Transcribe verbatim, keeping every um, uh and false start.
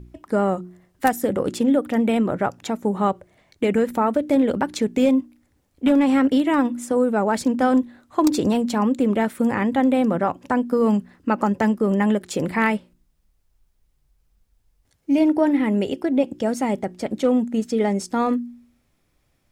G và sửa đổi chiến lược răn đe mở rộng cho phù hợp để đối phó với tên lửa Bắc Triều Tiên. Điều này hàm ý rằng Seoul và Washington không chỉ nhanh chóng tìm ra phương án răn đe mở rộng tăng cường mà còn tăng cường năng lực triển khai. Liên quân Hàn Mỹ quyết định kéo dài tập trận chung Vigilant Storm.